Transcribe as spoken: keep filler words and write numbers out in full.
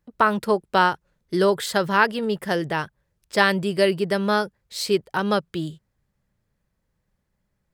ꯄꯥꯡꯊꯣꯛꯄ ꯂꯣꯛ ꯁꯚꯥꯒꯤ ꯃꯤꯈꯜꯗ ꯆꯟꯗꯤꯒꯔꯍꯒꯤꯗꯃꯛ ꯁꯤꯠ ꯑꯃ ꯄꯤ꯫